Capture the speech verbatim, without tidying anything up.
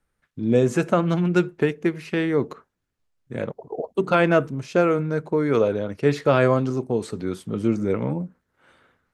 Lezzet anlamında pek de bir şey yok. Yani otu kaynatmışlar önüne koyuyorlar yani. Keşke hayvancılık olsa diyorsun. Özür dilerim ama.